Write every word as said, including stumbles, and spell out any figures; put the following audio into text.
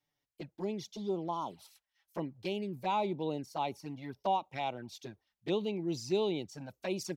it brings to your life, from gaining valuable insights into your thought patterns to building resilience in the face of